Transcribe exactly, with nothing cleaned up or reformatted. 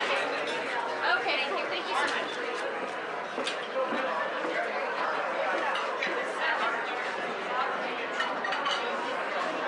Okay, cool. Thank you so much.